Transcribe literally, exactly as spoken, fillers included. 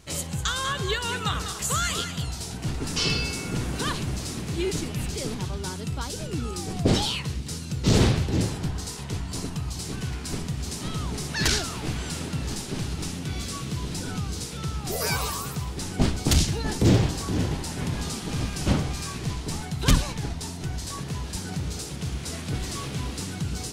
On your marks. Fight! You should still have a lot of fight in you. There!